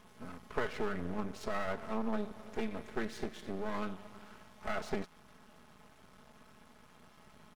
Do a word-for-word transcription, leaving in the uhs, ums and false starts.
uh, pressuring one side only, FEMA three sixty-one, I C